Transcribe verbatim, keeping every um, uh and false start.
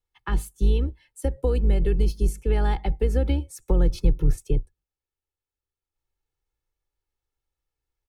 A s tím se pojďme do dnešní skvělé epizody společně pustit.